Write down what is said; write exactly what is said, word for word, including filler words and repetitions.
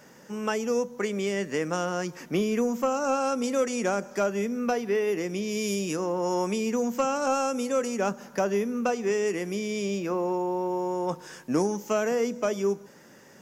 Mai le premier de mai, mi un fa mi lorira cadun vai bere mio, mi un fa mi lorira cadun vai bere mio, non farei paiup